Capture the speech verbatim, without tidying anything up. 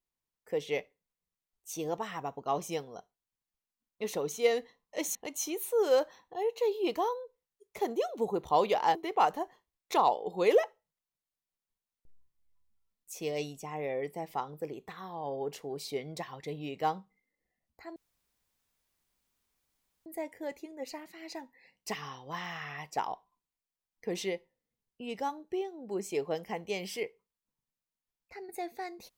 可是企鹅爸爸不高兴了。首先，呃，其次，呃，这浴缸肯定不会跑远，得把它找回来。企鹅一家人在房子里到处寻找着浴缸，他们在客厅的沙发上找啊找，可是浴缸并不喜欢看电视。他们在饭厅